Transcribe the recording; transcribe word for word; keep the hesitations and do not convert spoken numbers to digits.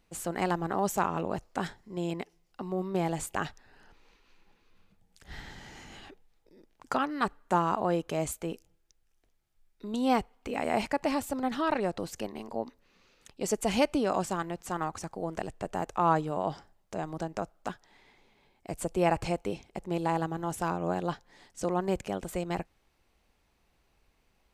sun elämän osa-aluetta, niin mun mielestä kannattaa oikeasti miettiä ja ehkä tehdä semmoinen harjoituskin, niin kuin, jos et sä heti jo osaa nyt sanoa, kun sä kuuntelet tätä, että aa joo, toi on muuten totta, että sä tiedät heti, että millä elämän osa-alueella sulla on niitä keltaisia merkkejä.